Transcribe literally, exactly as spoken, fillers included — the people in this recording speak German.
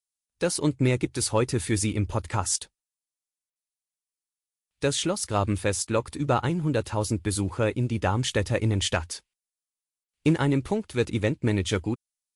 Das und mehr gibt es heute für Sie im Podcast. Das Schlossgrabenfest lockt über hunderttausend Besucher in die Darmstädter Innenstadt. In einem Punkt wird Eventmanager Gut